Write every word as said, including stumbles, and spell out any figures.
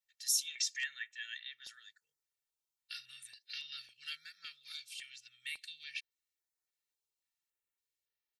to see it expand like that, it was really cool. I love it. I love it. When I met my wife, she was the Make-A-Wish